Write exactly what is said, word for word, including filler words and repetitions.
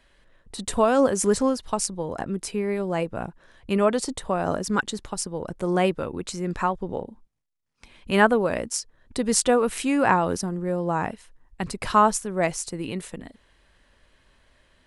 To toil as little as possible at material labour, in order to toil as much as possible at the labour which is impalpable. In other words, to bestow a few hours on real life, and to cast the rest to the infinite.